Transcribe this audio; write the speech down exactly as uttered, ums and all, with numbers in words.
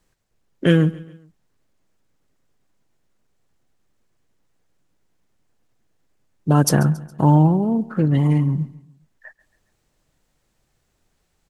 응, 맞아. 어, 그러네.